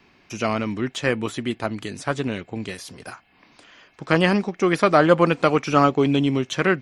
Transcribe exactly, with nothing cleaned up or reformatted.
주장하는 물체의 모습이 담긴 사진을 공개했습니다. 북한이 한국 쪽에서 날려보냈다고 주장하고 있는 이 물체를